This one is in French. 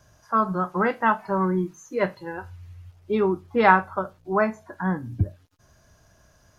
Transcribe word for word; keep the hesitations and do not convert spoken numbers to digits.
Sound Repertory Theatre et au Théâtre West End.